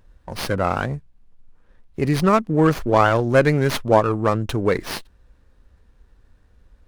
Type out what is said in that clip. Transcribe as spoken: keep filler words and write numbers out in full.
said I. "It is not worth while letting this water run to waste."